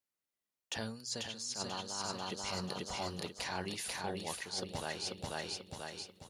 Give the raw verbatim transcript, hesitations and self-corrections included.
Towns such as Salalah depend upon the Caliph for water supply.